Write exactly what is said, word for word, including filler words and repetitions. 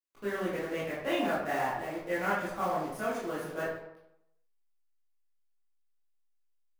clearly going to make a thing of that. They're not just calling it socialism, but